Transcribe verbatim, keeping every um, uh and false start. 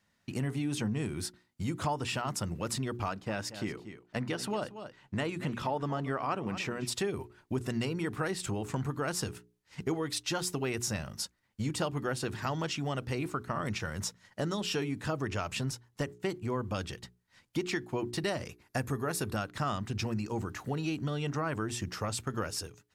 Interviews or news, you call the shots on what's in your podcast queue. And guess what? Now you can call them on your auto insurance too with the Name Your Price tool from Progressive. It works just the way it sounds. You tell Progressive how much you want to pay for car insurance, and they'll show you coverage options that fit your budget. Get your quote today at Progressive dot com to join the over twenty-eight million drivers who trust Progressive.